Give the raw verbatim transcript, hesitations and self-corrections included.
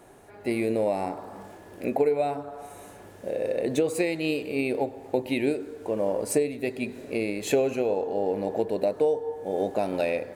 っていうのは、これは女性に起きるこの生理的症状のことだとお考え